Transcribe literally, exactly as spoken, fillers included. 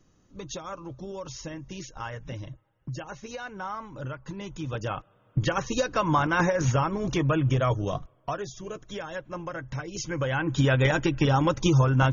में चार रुकू और सैंतीस आयतें हैं। जासिया नाम रखने की वजह, जासिया का माना है जानू के बल गिरा हुआ, और इस सूरत की आयत नंबर अट्ठाईस में बयान किया गया कि क़यामत की हौलनाक